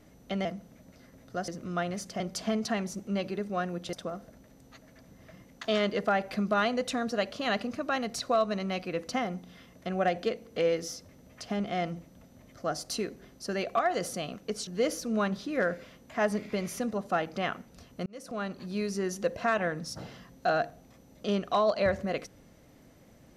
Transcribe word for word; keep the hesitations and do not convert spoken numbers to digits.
And then plus is minus ten. ten times negative one, which is twelve. And if I combine the terms that I can, I can combine a twelve and a negative ten. And what I get is ten n plus two. So they are the same. It's this one here hasn't been simplified down. And this one uses the patterns uh, in all arithmetic.